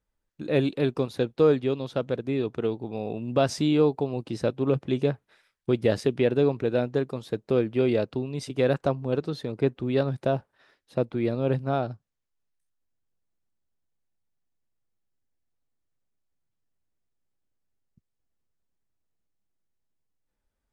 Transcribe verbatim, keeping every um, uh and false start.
El, el concepto del yo no se ha perdido, pero como un vacío, como quizá tú lo explicas, pues ya se pierde completamente el concepto del yo. Ya tú ni siquiera estás muerto, sino que tú ya no estás. O sea, tú ya no eres nada.